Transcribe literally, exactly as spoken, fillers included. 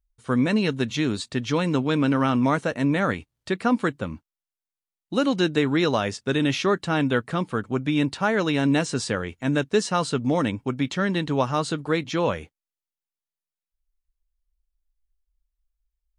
for many of the Jews to join the women around Martha and Mary, to comfort them. Little did they realize that in a short time their comfort would be entirely unnecessary and that this house of mourning would be turned into a house of great joy.